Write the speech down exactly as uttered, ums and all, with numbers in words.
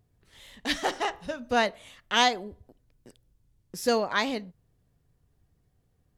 But I, so I had